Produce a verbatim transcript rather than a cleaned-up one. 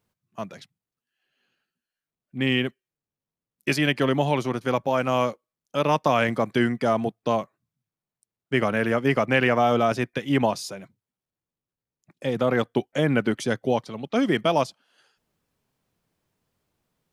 Anteeksi. Niin, ja siinäkin oli mahdollisuudet vielä painaa rataenkan tynkää, mutta vika neljä, vikat neljä väylää sitten imas sen. Ei tarjottu ennätyksiä Kuokselle, mutta hyvin pelasi.